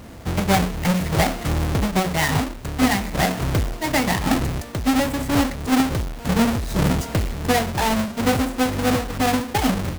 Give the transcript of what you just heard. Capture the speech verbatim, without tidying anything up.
and then I flip, and go down, and I flip, and go down. And this is like little, little cute, but um, this is like a little cool thing.